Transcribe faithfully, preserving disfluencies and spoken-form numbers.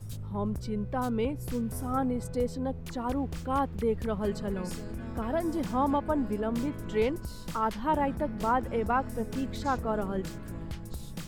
हम चिन्ता में सुनसान स्टेशनक चारू कात देख रहल छलहुँ, कारण जे हम अपन विलम्बित ट्रेन आधा रातिक बाद अयबाक प्रतीक्षा कऽ रहल छी।